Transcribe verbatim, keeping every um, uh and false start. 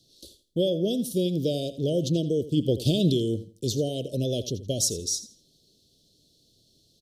Well, one thing that a large number of people can do is ride on electric buses.